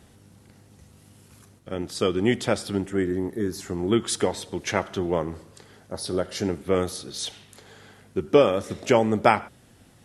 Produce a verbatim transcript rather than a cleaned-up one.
And so the New Testament reading is from Luke's Gospel, chapter one, a selection of verses. The birth of John the Baptist.